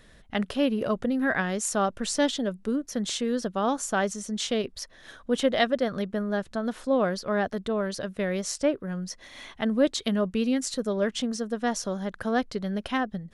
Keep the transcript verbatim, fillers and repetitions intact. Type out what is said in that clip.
and Katy, opening her eyes, saw a procession of boots and shoes of all sizes and shapes, which had evidently been left on the floors or at the doors of various staterooms, and which, in obedience to the lurchings of the vessel, had collected in the cabin.